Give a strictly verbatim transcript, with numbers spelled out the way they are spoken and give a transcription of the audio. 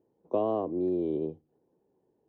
ก็มี